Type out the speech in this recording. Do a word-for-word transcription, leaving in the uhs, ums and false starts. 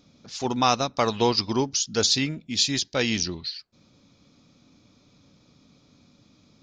formada per dos grups de cinc i sis països.